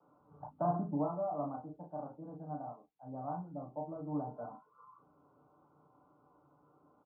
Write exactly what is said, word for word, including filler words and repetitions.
Està situada a la mateixa carretera general, a llevant del poble d'Oleta.